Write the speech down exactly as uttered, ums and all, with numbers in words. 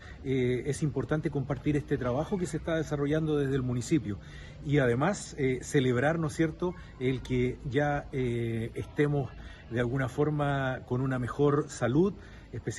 eh, es importante compartir este trabajo que se está desarrollando desde el municipio y además eh, celebrar, ¿no es cierto?, el que ya eh, estemos de alguna forma con una mejor salud, especialmente